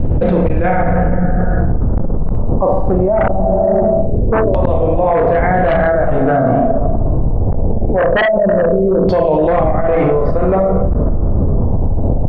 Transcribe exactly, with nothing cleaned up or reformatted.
الصيام فرضه الله تعالى على عباده، وكان النبي صلى الله عليه وسلم